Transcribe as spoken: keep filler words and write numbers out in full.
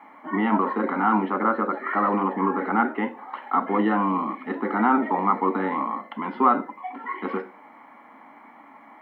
miembros del canal. Muchas gracias a cada uno de los miembros del canal que apoyan este canal con un aporte mensual. Eso es